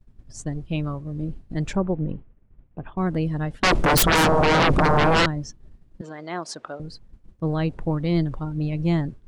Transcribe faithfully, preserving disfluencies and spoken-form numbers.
then came over me and troubled me, but hardly had I felt this roll upon my eyes, as I now suppose, the light poured in upon me again.